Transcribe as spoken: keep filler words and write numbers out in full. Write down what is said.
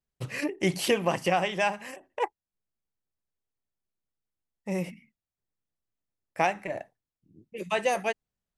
İki yıl bacağıyla. Kanka. Bacağı,